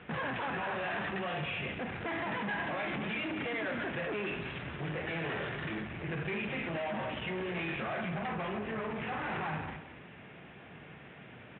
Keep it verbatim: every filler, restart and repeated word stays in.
and all that blood shit. Alright, he didn't care the apes with the animals, dude. It's a basic law of human nature. Alright, you gotta run with your own time.